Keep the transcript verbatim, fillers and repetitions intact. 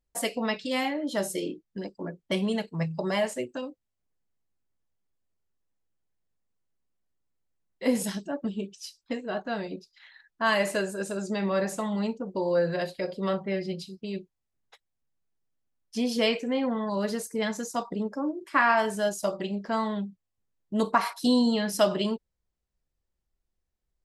sei como é que é, já sei, né, como é que termina, como é que começa, então, exatamente, exatamente. Ah, essas, essas memórias são muito boas, eu acho que é o que mantém a gente vivo. De jeito nenhum. Hoje as crianças só brincam em casa, só brincam no parquinho, só brincam